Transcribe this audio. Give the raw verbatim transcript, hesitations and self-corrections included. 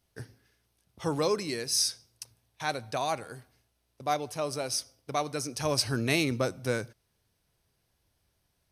Herodias had a daughter. The Bible tells us, the Bible doesn't tell us her name, but the